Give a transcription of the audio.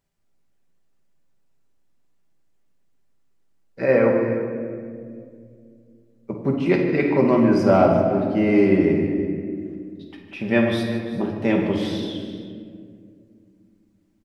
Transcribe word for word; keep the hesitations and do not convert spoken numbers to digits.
É, eu, eu podia ter economizado, porque tivemos tempos